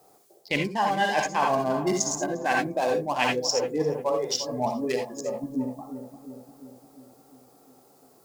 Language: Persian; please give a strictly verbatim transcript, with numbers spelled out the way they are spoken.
که می‌تواند از توانایی سیستم زمین برای مهیاسازی رفاه اجتماعی و اقتصادی دور کند.